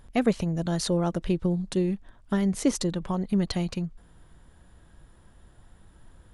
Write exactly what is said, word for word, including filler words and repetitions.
Everything that I saw other people do, I insisted upon imitating.